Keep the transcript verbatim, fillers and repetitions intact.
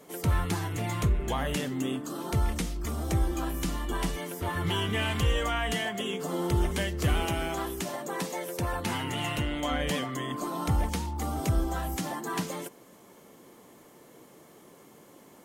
Why am me? Minya me, why am me? Why am me?